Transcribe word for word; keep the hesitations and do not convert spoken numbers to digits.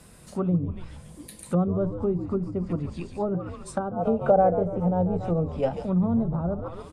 Cooling, don Bosco school से पूरी की और साथ ही कराटे सीखना भी शुरू किया। उन्होंने भारत